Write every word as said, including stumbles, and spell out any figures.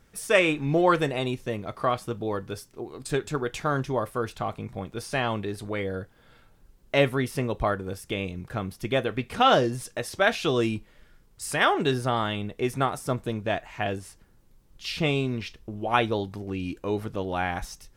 say more than anything across the board, this to, to return to our first talking point, the sound is where every single part of this game comes together, because especially sound design is not something that has changed wildly over the last